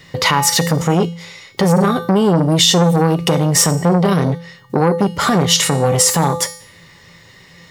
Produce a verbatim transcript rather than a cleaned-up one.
a task to complete, does not mean we should avoid getting something done or be punished for what is felt.